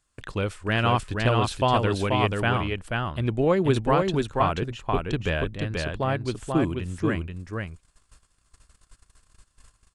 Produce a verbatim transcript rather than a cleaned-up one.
Cliff ran Cliff off to ran tell his father, his what, father he what he had found, and the boy was the brought boy to his cottage, put to bed, put to bed and supplied and with food and drink. And drink.